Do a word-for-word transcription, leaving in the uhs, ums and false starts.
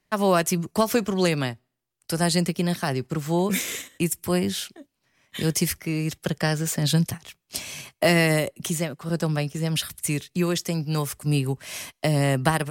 Estava ótimo. Qual foi o problema? Toda a gente aqui na rádio provou e depois eu tive que ir para casa sem jantar. Uh, quisemos, correu tão bem, quisemos repetir. E hoje tenho de novo comigo uh, Bárbara